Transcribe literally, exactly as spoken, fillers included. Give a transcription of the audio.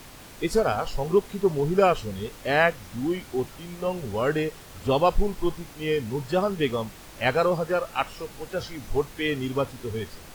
এছাড়া সংরক্ষিত মহিলা আসনে এক, দুই ও তিন নং ওয়ার্ডে জবা ফুল প্রতীক নিয়ে নুরজাহান বেগম এগারো হাজার আটশো পঁচাশি ভোট পেয়ে নির্বাচিত হয়েছে।